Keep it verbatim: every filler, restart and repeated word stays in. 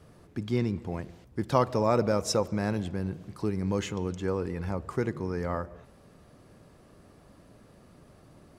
beginning point. We've talked a lot about self-management, including emotional agility, and how critical they are.